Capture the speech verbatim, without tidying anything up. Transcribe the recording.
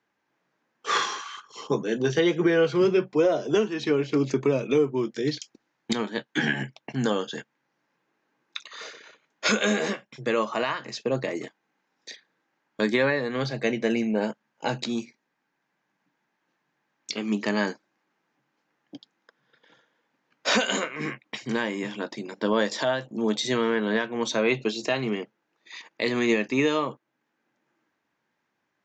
Joder, no sabía que hubiera una segunda temporada. No sé si va a haber segunda temporada, no me preguntéis. No lo sé. No lo sé. Pero ojalá, espero que haya. Pero quiero ver de nuevo esa carita linda aquí en mi canal. Ay, Dios latino, te voy a echar muchísimo menos. Ya como sabéis, pues este anime es muy divertido.